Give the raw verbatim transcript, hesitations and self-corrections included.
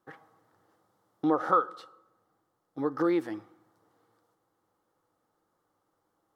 when we're hurt, when we're grieving.